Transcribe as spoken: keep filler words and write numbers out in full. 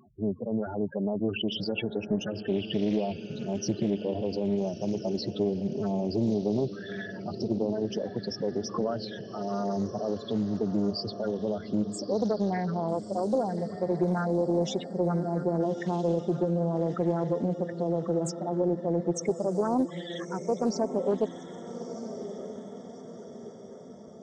vnútorne halíka najdôležitejšie začiatočný čas, keď ešte ľudia cítili to ohrozenie a pamätali si tú zimnú vlnu a vtedy bolo najväčšia ochota sa riskovať a práve v tom období sa spájalo veľa chýb. Z odborného problému, ktorý by mali riešiť v prvom rade lekári, epidemiológovia alebo infektológovia, spravili politický problém a potom sa to